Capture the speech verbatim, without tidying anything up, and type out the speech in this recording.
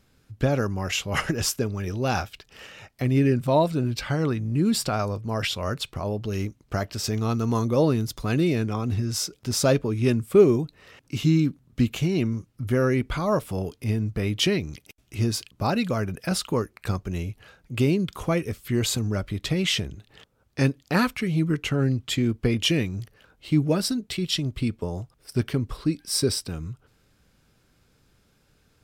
better martial artist than when he left. And he had involved an entirely new style of martial arts, probably practicing on the Mongolians plenty and on his disciple Yin Fu. He became very powerful in Beijing. His bodyguard and escort company gained quite a fearsome reputation. And after he returned to Beijing, he wasn't teaching people the complete system.